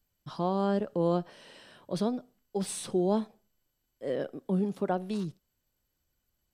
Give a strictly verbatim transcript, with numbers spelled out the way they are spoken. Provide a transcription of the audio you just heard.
har, og, og sånn. Og så, uh, og hun får da vite